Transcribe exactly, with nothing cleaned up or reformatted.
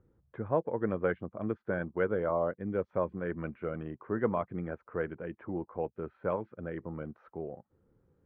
To help organizations understand where they are in their sales enablement journey, Kruger Marketing has created a tool called the Sales Enablement Score.